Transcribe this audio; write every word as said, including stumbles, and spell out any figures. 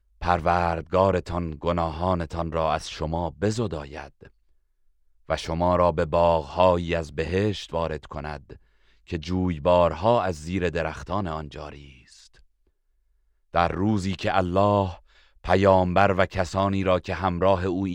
پروردگارتان گناهانتان را از شما بزداید و شما را به باغ‌هایی از بهشت وارد کند که جویبارها از زیر درختان آن جاری است. در روزی که الله پیامبر و کسانی را که همراه او